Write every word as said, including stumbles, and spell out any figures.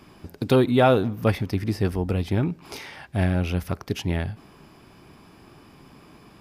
To ja właśnie w tej chwili sobie wyobraziłem, że faktycznie